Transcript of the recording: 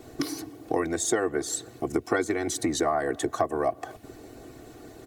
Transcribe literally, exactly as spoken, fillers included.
or in the service of the president's desire to cover up.